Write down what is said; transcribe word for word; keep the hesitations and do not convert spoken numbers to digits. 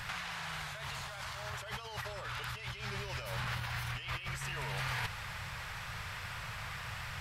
Try just drive forward. Try to go a little forward, but you can't gain the wheel though. Gain, gain the steering wheel.